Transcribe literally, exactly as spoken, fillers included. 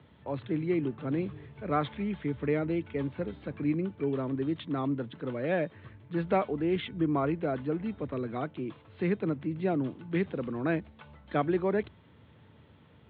ਆਸਟ੍ਰੇਲੀਆਈ ਲੋਕਾਂ ਨੇ ਰਾਸ਼ਟਰੀ ਫੇਫੜਿਆਂ ਦੇ ਕੈਂਸਰ ਸਕਰੀਨਿੰਗ ਪ੍ਰੋਗਰਾਮ ਦੇ ਵਿੱਚ ਨਾਮ ਦਰਜ ਕਰਵਾਇਆ ਹੈ, ਜਿਸ ਦਾ ਉਦੇਸ਼ ਬਿਮਾਰੀ ਦਾ ਜਲਦੀ ਪਤਾ ਲਗਾ ਕੇ ਸਿਹਤ ਨਤੀਜਿਆਂ ਨੂੰ ਬਿਹਤਰ ਬਣਾਉਣਾ ਹੈ। ਕਾਬਲੇ ਗੌਰ ਹੈ